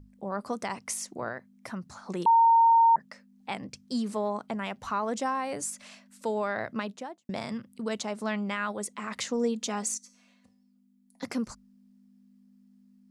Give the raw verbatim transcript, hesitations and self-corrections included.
Oracle decks were complete and evil, and I apologize for my judgment, which I've learned now was actually just a complete